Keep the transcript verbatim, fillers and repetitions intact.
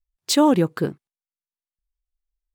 聴力。